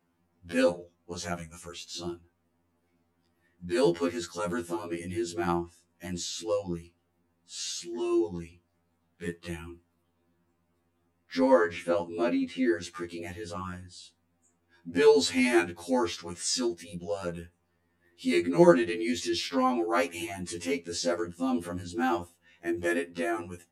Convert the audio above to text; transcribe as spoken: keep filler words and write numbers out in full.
Bill was having the first son. Bill put his clever thumb in his mouth and slowly, slowly bit down. George felt muddy tears pricking at his eyes. Bill's hand coursed with silty blood. He ignored it and used his strong right hand to take the severed thumb from his mouth and bed it down with